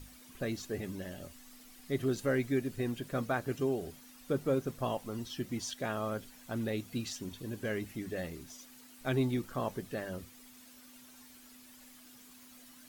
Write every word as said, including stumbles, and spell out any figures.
place for him now. It was very good of him to come back at all, but both apartments should be scoured and made decent in a very few days, and a new carpet down.